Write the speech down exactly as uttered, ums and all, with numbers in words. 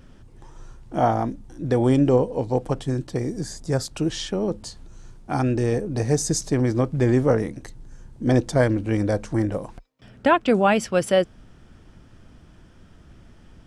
Um, the window of opportunity is just too short, and the, the health system is not delivering many times during that window. Doctor Weiss was says